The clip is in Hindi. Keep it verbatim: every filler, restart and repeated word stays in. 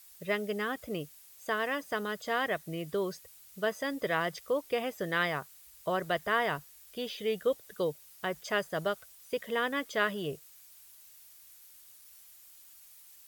रंगनाथ ने, सारा समाचार अपने दोस्त, वसंतराज को कह सुनाया, और बताया, कि श्रीगुप्त को, अच्छा सबक सिखलाना चाहिए।